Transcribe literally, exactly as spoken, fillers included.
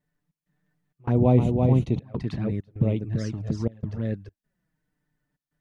My wife pointed out to me the brightness of the red, red.